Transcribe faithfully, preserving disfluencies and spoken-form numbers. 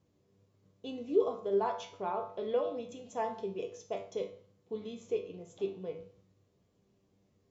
in view of the large crowd a long waiting time can be expected police said in a statement